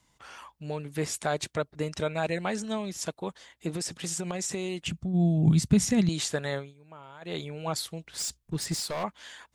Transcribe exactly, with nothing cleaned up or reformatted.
uma universidade para poder entrar na área, mas não, isso sacou? E você precisa mais ser, tipo, especialista, né, em uma área, em um assunto s- por si só,